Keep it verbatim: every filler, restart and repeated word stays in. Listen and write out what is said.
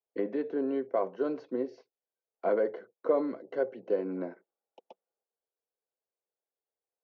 est détenu par John Smith avec comme capitaine.